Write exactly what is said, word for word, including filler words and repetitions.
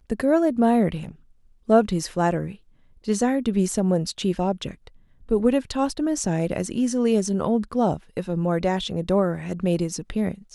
The girl admired him, loved his flattery, desired to be someone's chief object, but would have tossed him aside as easily as an old glove if a more dashing adorer had made his appearance.